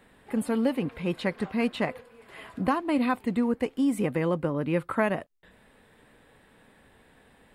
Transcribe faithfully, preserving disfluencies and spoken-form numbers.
Americans are living paycheck to paycheck. That might have to do with the easy availability of credit.